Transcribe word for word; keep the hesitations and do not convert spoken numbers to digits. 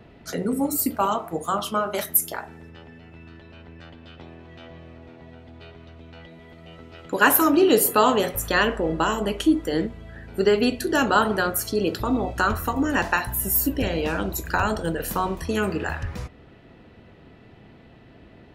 Notre nouveau support pour rangement vertical. Pour assembler le support vertical pour barre de Clayton, vous devez tout d'abord identifier les trois montants formant la partie supérieure du cadre de forme triangulaire.